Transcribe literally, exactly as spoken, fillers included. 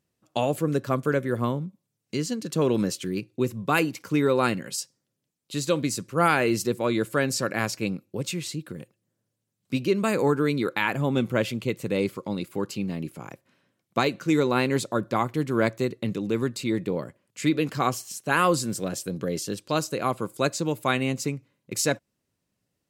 all from the comfort of your home, isn't a total mystery with Byte clear aligners. Just don't be surprised if all your friends start asking, what's your secret? Begin by ordering your at-home impression kit today for only fourteen ninety-five dollars. Byte clear aligners are doctor-directed and delivered to your door. Treatment costs thousands less than braces, plus they offer flexible financing, except